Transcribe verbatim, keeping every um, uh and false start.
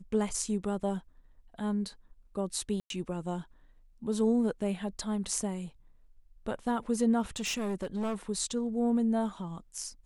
"Bless you, brother," and "God speed you, brother," was all that they had time to say, but that was enough to show that love was still warm in their hearts.